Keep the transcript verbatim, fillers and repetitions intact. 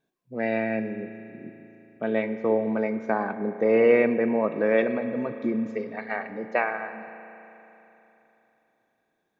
แมนแมลงทรงแมลงสาบมันเต็มไปหมดเลยแล้วมันก็มากินเศษอาหารในจาน